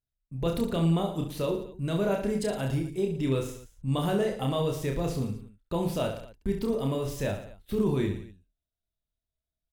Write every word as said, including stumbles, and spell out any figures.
बथुकम्मा उत्सव नवरात्रीच्या आधी एक दिवस महालय अमावास्येपासून कंसात पितृ अमावस्या सुरू होईल.